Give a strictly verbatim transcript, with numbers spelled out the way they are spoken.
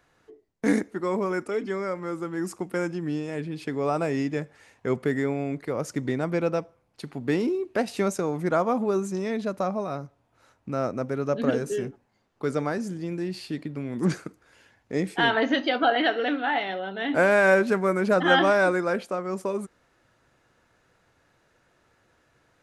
Ficou o rolê todinho, né? Meus amigos com pena de mim. A gente chegou lá na ilha. Eu peguei um quiosque bem na beira da. Tipo, bem pertinho, assim. Eu virava a ruazinha e já tava lá. Na, na beira da praia, assim. Coisa mais linda e chique do mundo. Ah, Enfim. mas você tinha planejado levar ela, né? É, eu tinha planejado levar ela e lá estava eu sozinho.